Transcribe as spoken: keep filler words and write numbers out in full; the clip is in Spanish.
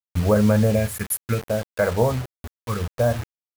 De igual manera se explota carbón por optar